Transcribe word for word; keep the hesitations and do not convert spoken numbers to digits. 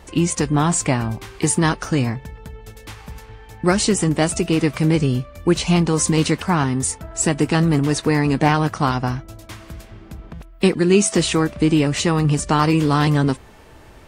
east of Moscow, is not clear. Russia's investigative committee, which handles major crimes, said the gunman was wearing a balaclava. It released a short video showing his body lying on the